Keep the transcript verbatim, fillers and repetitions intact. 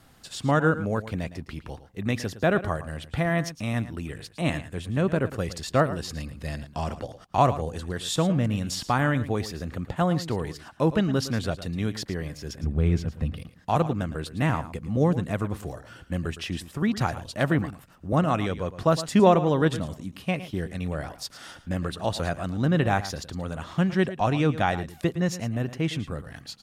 Smarter, more connected people. It makes us better partners, parents, and leaders. And there's no better place to start listening than Audible. Audible is where so many inspiring voices and compelling stories open listeners up to new experiences and ways of thinking. Audible members now get more than ever before. Members choose three titles every month, one audiobook plus two Audible originals that you can't hear anywhere else. Members also have unlimited access to more than one hundred audio-guided fitness and meditation programs.